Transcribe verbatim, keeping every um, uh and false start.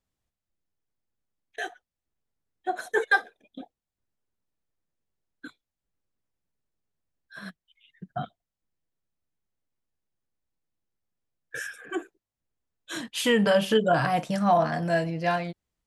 是的，是的，哎，挺好玩的。你这样一